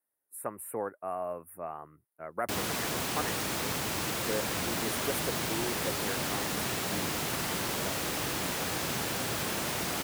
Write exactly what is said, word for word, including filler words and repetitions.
some sort of um, uh, reprimand or punishment. That is just a move that they're trying to do.